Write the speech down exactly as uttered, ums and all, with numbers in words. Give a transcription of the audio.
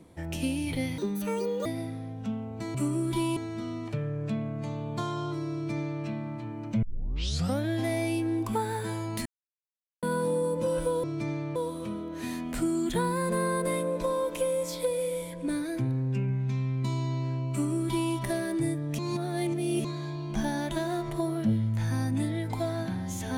길에 서 있는 우리 설레임과 두려움으로 불안한 행복이지만 우리가 느낀 마음이 바라볼 하늘과